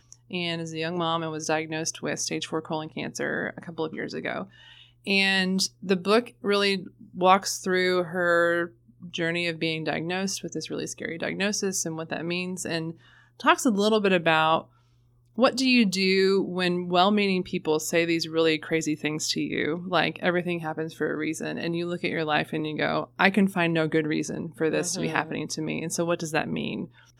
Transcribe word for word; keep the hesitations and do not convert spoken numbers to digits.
and is a young mom and was diagnosed with stage four colon cancer a couple of years ago. And the book really walks through her journey of being diagnosed with this really scary diagnosis and what that means, and talks a little bit about what do you do when well-meaning people say these really crazy things to you, like everything happens for a reason, and you look at your life and you go, I can find no good reason for this mm-hmm. to be happening to me. And so what does that mean?